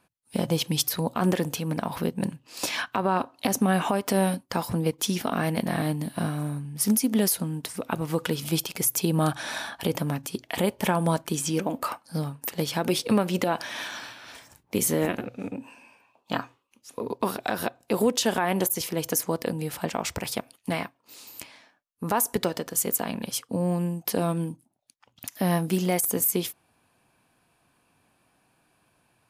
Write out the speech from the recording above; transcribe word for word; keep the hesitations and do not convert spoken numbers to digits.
werde ich mich zu anderen Themen auch widmen. Aber erstmal heute tauchen wir tief ein in ein äh, sensibles und aber wirklich wichtiges Thema, Retraumati- Retraumatisierung. Also vielleicht habe ich immer wieder diese, ja, rutsche rein, dass ich vielleicht das Wort irgendwie falsch ausspreche. Naja, was bedeutet das jetzt eigentlich? Und ähm, äh, wie lässt es sich